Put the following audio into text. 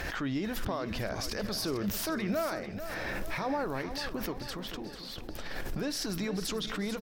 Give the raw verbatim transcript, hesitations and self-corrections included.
Creative Podcast, episode thirty-nine, How I Write with Open Source Tools. This is the Open Source Creative